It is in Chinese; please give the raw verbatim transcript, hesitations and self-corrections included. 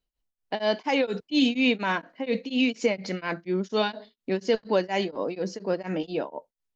呃，它有地域吗？它有地域限制吗？比如说有些国家有，有些国家没有。